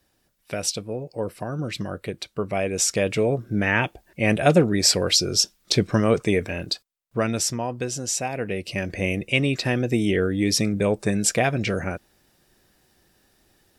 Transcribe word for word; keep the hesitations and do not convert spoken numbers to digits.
festival, or farmers market to provide a schedule, map, and other resources to promote the event. Run a Small Business Saturday campaign any time of the year using built-in scavenger hunt.